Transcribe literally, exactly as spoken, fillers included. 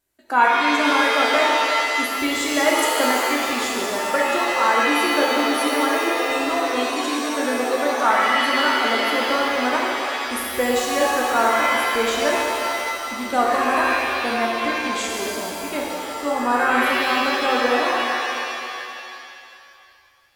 Cartilage हमारा क्या होता है, स्पेशलाइज्ड कनेक्टिव टिश्यू होता है। बट जो आरबीसी डब्ल्यूबीसी हमारे तीनों एक ही चीज़ में प्रेजेंट होते हैं। कार्टिलेज हमारा अलग से होता है और हमारा स्पेशल प्रकार का स्पेशल ये क्या होता है, हमारा कनेक्टिव टिश्यू होता है। ठीक है, तो हमारा आंसर यहाँ पर क्या हो जाएगा,